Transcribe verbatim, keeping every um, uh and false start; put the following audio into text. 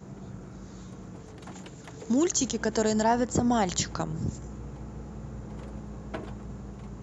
мультики которые нравятся мальчикам